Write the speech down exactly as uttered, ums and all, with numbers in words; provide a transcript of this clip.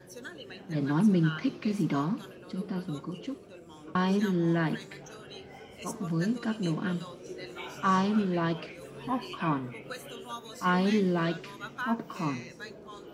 Để nói mình thích cái gì đó, chúng ta dùng cấu trúc I like cộng với các đồ ăn. I like popcorn. I like popcorn.